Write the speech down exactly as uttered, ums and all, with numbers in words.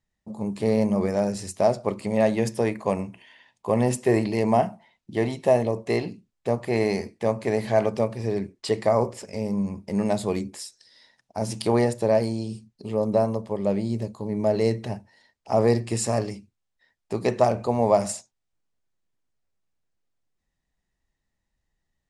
¿Con qué novedades estás? Porque mira, yo estoy con, con este dilema y ahorita en el hotel tengo que, tengo que dejarlo, tengo que hacer el checkout en, en unas horitas. Así que voy a estar ahí rondando por la vida con mi maleta a ver qué sale. ¿Tú qué tal? ¿Cómo vas?